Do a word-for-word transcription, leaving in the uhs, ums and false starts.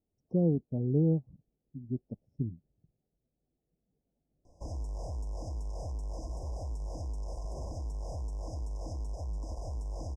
kavet al levr get ar film.